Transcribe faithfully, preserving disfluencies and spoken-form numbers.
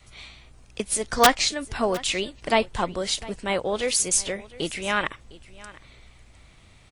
It's a collection of poetry that I published with my older sister, Adriana.